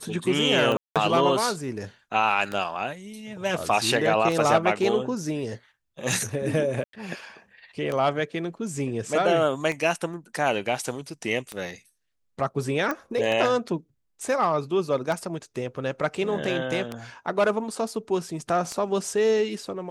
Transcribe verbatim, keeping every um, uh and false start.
de cozinhar, de lavar vasilha. Ah, não, aí é fácil chegar lá e fazer a bagunça. Quem lava é quem não cozinha. Quem lava é quem não cozinha, sabe? Mas, não, mas gasta muito, cara, gasta muito tempo, velho. Pra cozinhar? Nem é. tanto. Sei lá, umas duas horas, gasta muito tempo, né? Pra quem não é. tem tempo. Agora vamos só supor assim, está só você e sua namorada